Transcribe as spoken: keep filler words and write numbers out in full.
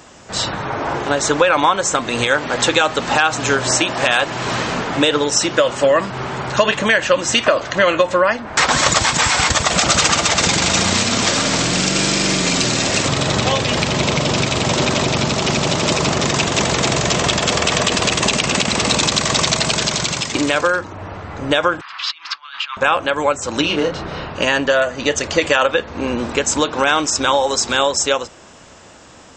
And I said, wait, I'm onto something here. I took out the passenger seat pad, made a little seatbelt for him. Kobe, come here, show him the seatbelt. Come here, want to go for a ride? Kobe. He never, never seems to want to jump out, never wants to leave it, and uh, he gets a kick out of it and gets to look around, smell all the smells, see all the